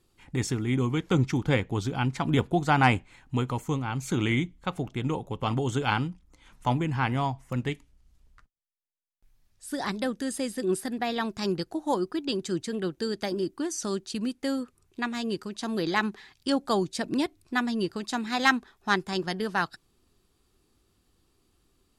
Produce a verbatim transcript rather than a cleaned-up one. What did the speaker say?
Để xử lý đối với từng chủ thể của dự án trọng điểm quốc gia này mới có phương án xử lý, khắc phục tiến độ của toàn bộ dự án. Phóng viên Hà Nho phân tích. Dự án đầu tư xây dựng sân bay Long Thành được Quốc hội quyết định chủ trương đầu tư tại Nghị quyết số chín mươi tư năm hai nghìn không trăm mười lăm, yêu cầu chậm nhất năm hai nghìn không trăm hai mươi lăm hoàn thành và đưa vào